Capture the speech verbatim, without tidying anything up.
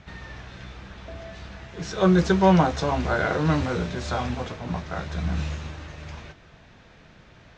It's on the tip of my tongue, but I remember that this album bought from my cartoon.